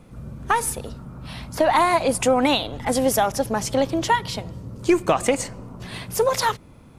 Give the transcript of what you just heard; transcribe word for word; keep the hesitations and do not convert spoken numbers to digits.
I see. So air is drawn in as a result of muscular contraction. You've got it. So what happens?